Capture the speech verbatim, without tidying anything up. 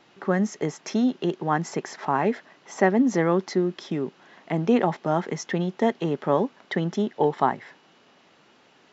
Sequence is T eight one six five seven zero two Q and date of birth is twenty third April twenty O five.